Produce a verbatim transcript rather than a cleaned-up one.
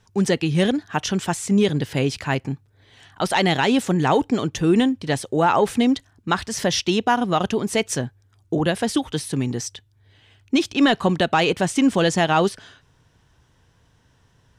Unser Gehirn hat schon faszinierende Fähigkeiten. Aus einer Reihe von Lauten und Tönen, die das Ohr aufnimmt, macht es verstehbare Worte und Sätze. Oder versucht es zumindest. Nicht immer kommt dabei etwas Sinnvolles heraus,